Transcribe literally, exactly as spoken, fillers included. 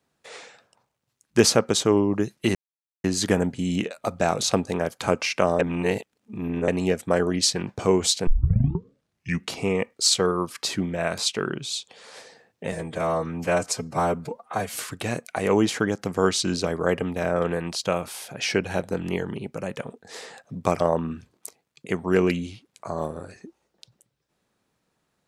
This episode is going to be about something I've touched on in many of my recent posts, and you can't serve two masters. And um, that's a Bible. I forget, I always forget the verses. I write them down and stuff. I should have them near me, but I don't. But um, it really, uh,